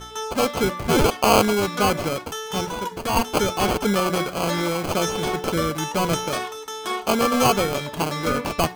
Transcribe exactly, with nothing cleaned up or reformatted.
Purchase per annual budget and substantial estimated annual Social Security benefits, and any other income we expect